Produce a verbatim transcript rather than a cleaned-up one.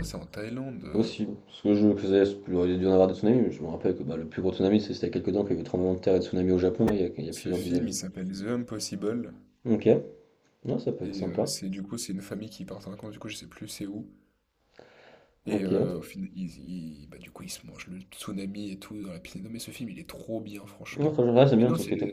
C'est en Thaïlande. euh, Possible. Parce que je faisais, il y a dû en avoir des tsunamis, mais je me rappelle que bah, le plus gros tsunami, c'est- c'était il y a quelques temps qu'il y avait tremblement de terre et de tsunami au Japon, il y a, il y a Ce plusieurs film, dizaines. il s'appelle The Impossible. Ok, non, ça peut être Et euh, sympa. c'est du coup, c'est une famille qui part en vacances, du coup, je sais plus c'est où. Et Ok. euh, au final, ils, ils- bah, du coup, ils se mangent le tsunami et tout dans la piscine. Non, mais ce film, il est trop bien, Non, franchement. franchement, ouais, c'est Mais bien non, tout ce qui c'est était